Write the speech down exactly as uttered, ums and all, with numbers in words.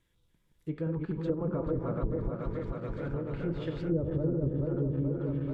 एक अनोखी चमक आप अनोखी शक्ति आप